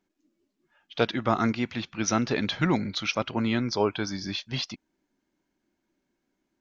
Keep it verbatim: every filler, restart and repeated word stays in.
Statt über angeblich brisante Enthüllungen zu schwadronieren, sollte sie sich wichtigen